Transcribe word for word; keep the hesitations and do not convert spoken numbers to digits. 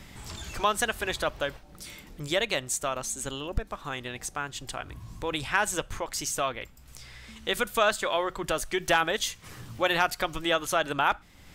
Command Center finished up though. And yet again, Stardust is a little bit behind in expansion timing. But what he has is a proxy Stargate. If at first your Oracle does good damage, when it had to come from the other side of the map,